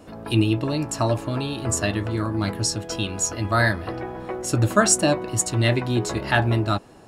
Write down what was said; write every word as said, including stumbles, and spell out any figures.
enabling telephony inside of your Microsoft Teams environment. So the first step is to navigate to admin dot